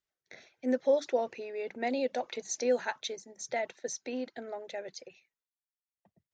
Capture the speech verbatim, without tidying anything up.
In the post-war period, many adopted steel hatches instead for speed and longevity.